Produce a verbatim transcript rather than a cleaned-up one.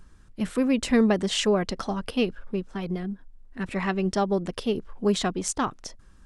"If we return by the shore to Claw Cape," replied Nem, "after having doubled the cape, we shall be stopped.